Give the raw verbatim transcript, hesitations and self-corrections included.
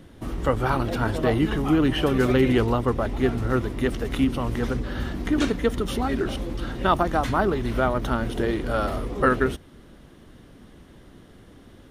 For Valentine's Day, you can really show your lady a lover by giving her the gift that keeps on giving. Give her the gift of sliders. Now, if I got my lady Valentine's Day uh, burgers,